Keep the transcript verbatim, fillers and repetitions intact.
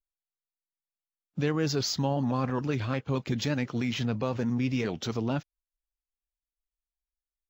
There is a small moderately hypoechogenic lesion above and medial to the left.